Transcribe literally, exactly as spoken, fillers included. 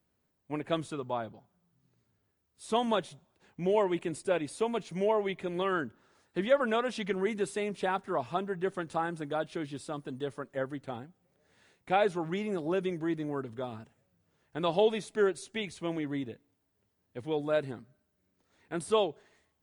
when it comes to the Bible. So much more we can study, so much more we can learn. Have you ever noticed you can read the same chapter a hundred different times and God shows you something different every time? Guys, we're reading the living, breathing Word of God. And the Holy Spirit speaks when we read it, if we'll let Him. And so,